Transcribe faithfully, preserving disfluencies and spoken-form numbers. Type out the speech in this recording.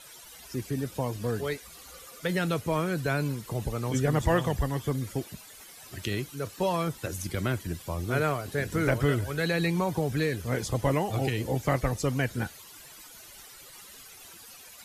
C'est Philippe Forsberg. Oui. Mais il n'y en a pas un, Dan, qu'on prononce. Il n'y en a pas un qu'on prononce comme il faut. OK. Il n'y en a pas un. Ça se dit comment, Philippe Forsberg? Alors, attends un peu. Un on, peu. A, on a l'alignement complet. Oui, ce sera pas long. Okay. On, on fait entendre ça maintenant.